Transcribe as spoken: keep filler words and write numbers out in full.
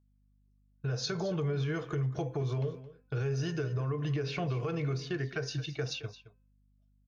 La seconde mesure que nous proposons réside dans l'obligation de renégocier les classifications.